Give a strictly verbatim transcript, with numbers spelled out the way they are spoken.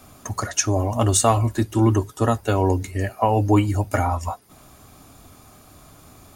Pokračoval a dosáhl titulu doktora teologie a obojího práva.